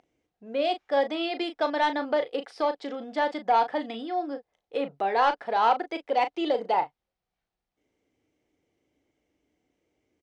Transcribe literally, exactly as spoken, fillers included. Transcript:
में कदें बी कमरा नंबर इक सौ चरुंजा च दाखल नेईं होङ। एह् बड़ा खराब ते करैह्ती लगदा ऐ।